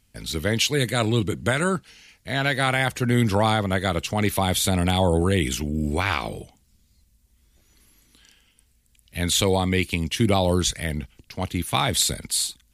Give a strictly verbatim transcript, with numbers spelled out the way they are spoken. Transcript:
And eventually it got a little bit better, and I got afternoon drive, and I got a twenty-five cent an hour raise. Wow. And so I'm making two dollars and twenty-five cents